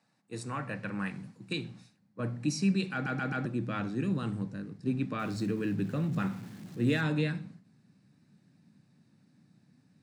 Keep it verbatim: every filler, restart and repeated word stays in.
is not determined. Okay, but किसी भी अदद की पावर जीरो वन होता है तो थ्री की power zero will become one. तो ये आ गया.